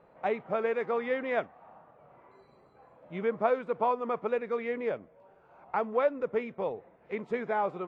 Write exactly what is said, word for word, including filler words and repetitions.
a political union. You've imposed upon them a political union. And when the people in two thousand